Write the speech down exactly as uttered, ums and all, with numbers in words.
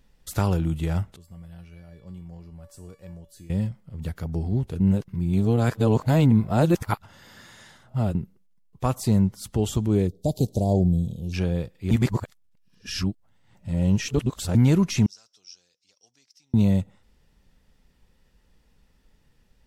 stále ľudia, to znamená, že aj oni môžu mať svoje emócie, vďaka Bohu. A pacient spôsobuje také traumy, že sa neručím za to, že ja objektívne